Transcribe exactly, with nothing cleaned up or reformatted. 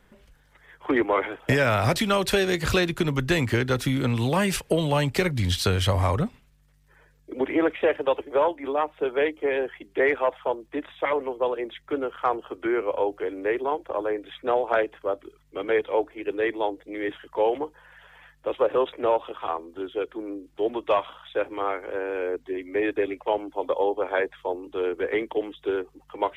Goedemorgen. Ja, had u nou twee weken geleden kunnen bedenken dat u een live online kerkdienst uh, zou houden? Ik moet eerlijk zeggen dat ik wel die laatste weken het idee had van dit zou nog wel eens kunnen gaan gebeuren ook in Nederland. Alleen de snelheid waarmee het ook hier in Nederland nu is gekomen, dat is wel heel snel gegaan. Dus uh, toen donderdag zeg maar uh, de mededeling kwam van de overheid van de bijeenkomsten, gemak